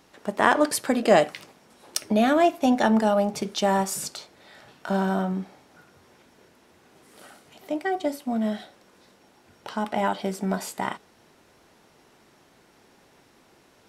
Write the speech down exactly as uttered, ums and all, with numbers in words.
But that looks pretty good. Now I think I'm going to just, um, I think I just want to pop out his mustache.